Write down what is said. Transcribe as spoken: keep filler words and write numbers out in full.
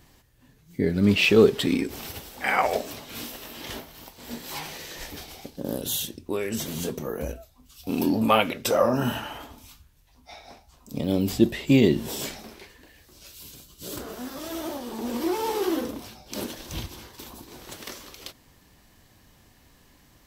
Here, let me show it to you. Ow. Let's see, where's the zipper at? Move my guitar. And unzip his.